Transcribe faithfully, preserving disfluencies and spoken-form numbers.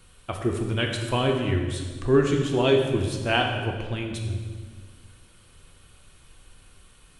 After for the next five years, Pershing's life was that of a plainsman.